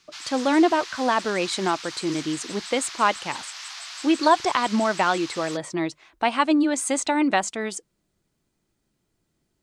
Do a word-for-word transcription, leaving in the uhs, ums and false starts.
to learn about collaboration opportunities with this podcast. We'd love to add more value to our listeners by having you assist our investors